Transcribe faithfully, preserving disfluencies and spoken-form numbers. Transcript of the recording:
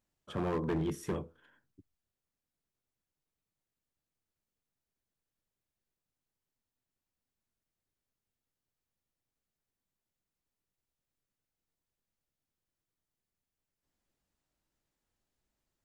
facciamo benissimo.